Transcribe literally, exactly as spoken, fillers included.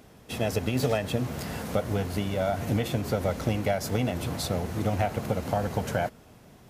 As a diesel engine, but with the uh, emissions of a clean gasoline engine, so you don't have to put a particle trap.